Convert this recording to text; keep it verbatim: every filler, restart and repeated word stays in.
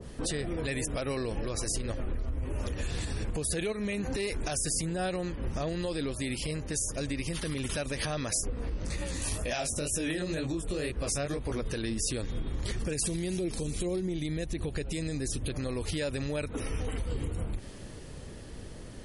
Che, le disparó, lo, lo asesinó. Posteriormente asesinaron a uno de los dirigentes, al dirigente militar de Hamas. Hasta se dieron el gusto de pasarlo por la televisión, presumiendo el control milimétrico que tienen de su tecnología de muerte.